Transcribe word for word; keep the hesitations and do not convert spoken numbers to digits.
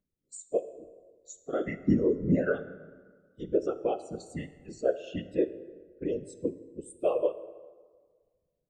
справедливого мира и безопасности и защите принципов устава.